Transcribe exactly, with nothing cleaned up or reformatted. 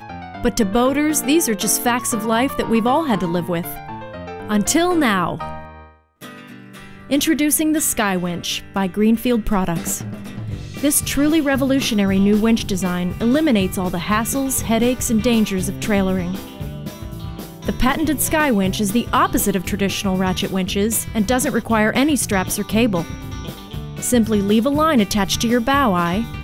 But to boaters, these are just facts of life that we've all had to live with. Until now. Introducing the SkyWinch by Greenfield Products. This truly revolutionary new winch design eliminates all the hassles, headaches, and dangers of trailering. The patented SkyWinch is the opposite of traditional ratchet winches and doesn't require any straps or cable. Simply leave a line attached to your bow eye,